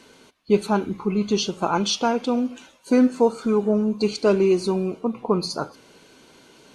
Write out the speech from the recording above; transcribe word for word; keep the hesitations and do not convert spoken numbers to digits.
Hier fanden politische Veranstaltungen, Filmvorführungen, Dichterlesungen und Kunstaktionen statt.